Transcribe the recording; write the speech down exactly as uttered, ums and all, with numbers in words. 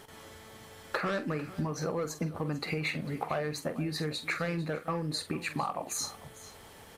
Currently, Mozilla's implementation requires that users train their own speech models.